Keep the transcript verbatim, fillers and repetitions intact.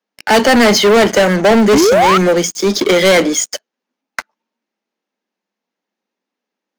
Atanasio alterne bande dessinée humoristique et réaliste.